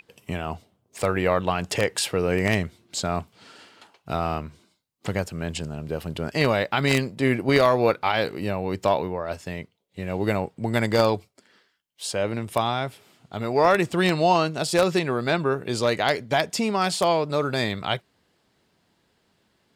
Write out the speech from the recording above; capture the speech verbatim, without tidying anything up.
you know, thirty-yard line ticks for the game. So, um, forgot to mention that I'm definitely doing that. Anyway, I mean, dude, we are what I, you know, what we thought we were, I think. You know, we're going to we're gonna go seven and five. I mean, we're already three and one. That's the other thing to remember is, like, I that team I saw, Notre Dame, I